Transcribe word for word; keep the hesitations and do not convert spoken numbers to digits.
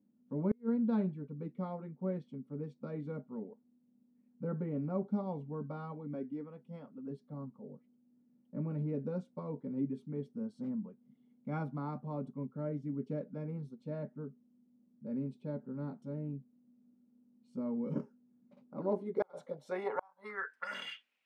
For we are in danger to be called in question for this day's uproar, there being no cause whereby we may give an account to this concourse. And when he had thus spoken, he dismissed the assembly. Guys, my iPod's going crazy, which that, that ends the chapter. That ends chapter nineteen. So, uh, I don't know if you guys can see it right here.